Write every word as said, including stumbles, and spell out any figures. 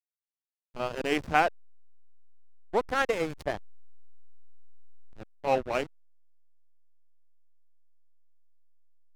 Uh, an A-Pat? What kind of A-Pat? All white.